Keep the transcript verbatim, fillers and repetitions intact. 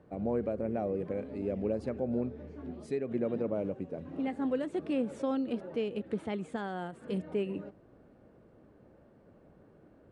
A móvil para traslado y ambulancia común, cero kilómetros para el hospital. ¿Y las ambulancias que son este, especializadas, este,